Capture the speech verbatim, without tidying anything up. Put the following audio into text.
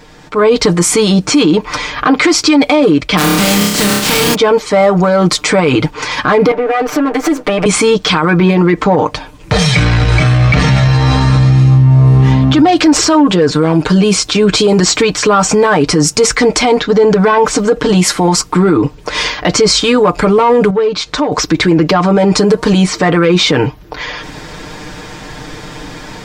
Rate of the C E T and Christian Aid campaigns to change unfair world trade. I'm Debbie Ransom and this is B B C Caribbean Report. Jamaican soldiers were on police duty in the streets last night as discontent within the ranks of the police force grew. At issue were prolonged wage talks between the government and the Police Federation.